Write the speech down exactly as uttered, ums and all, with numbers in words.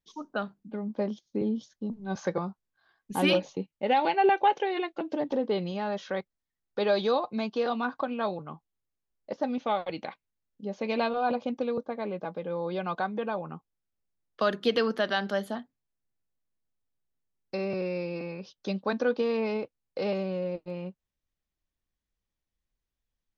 Justo. Rumpelstiltskin, no sé cómo, algo ¿Sí? así. Era buena la cuatro, yo la encontré entretenida de Shrek, pero yo me quedo más con la uno. Esa es mi favorita. Yo sé que la dos a la gente le gusta caleta, pero yo no cambio la uno. ¿Por qué te gusta tanto esa? Eh, que encuentro que eh,